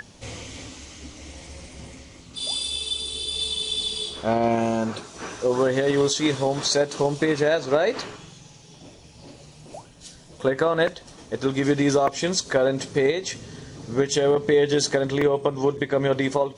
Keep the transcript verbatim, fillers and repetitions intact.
And over here you will see home set homepage as, right? Click on it. It will give you these options. Current page. Whichever page is currently open would become your default